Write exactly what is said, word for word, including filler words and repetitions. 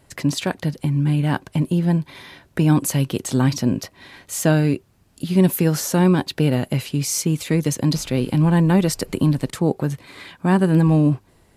It's constructed and made up, and even Beyonce gets lightened. So you're going to feel so much better if you see through this industry. And what I noticed at the end of the talk was, rather than them all